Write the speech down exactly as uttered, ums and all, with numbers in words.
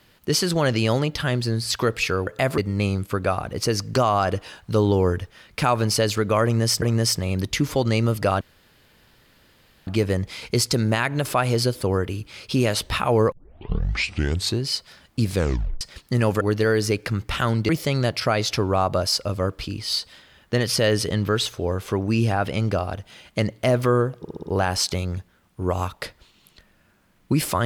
This is one of the only times in Scripture where ever name for God. It says God, the Lord. Calvin says regarding this, this name, the twofold name of God given is to magnify his authority. He has power, circumstances, events, and over where there is a compounded everything that tries to rob us of our peace. Then it says in verse four, for we have in God an everlasting rock. We find